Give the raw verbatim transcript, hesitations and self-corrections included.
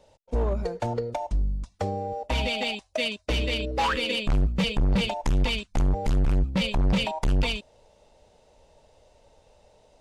Porra. Vem, vem, vem, vem, vem, vem, vem, vem, vem, vem, vem.